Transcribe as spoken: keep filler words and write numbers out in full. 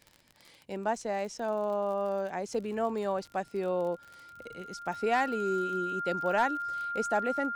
En base a, eso, a ese binomio espacio, espacial y, y temporal, establecen